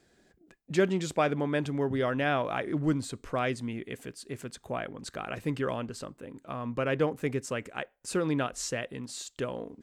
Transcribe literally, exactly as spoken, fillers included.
judging just by the momentum where we are now, I, it wouldn't surprise me if it's if it's a quiet one, Scott. I think you're onto something, um, but I don't think it's like I, certainly not set in stone.